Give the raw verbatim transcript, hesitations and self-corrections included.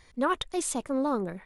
Not a second longer.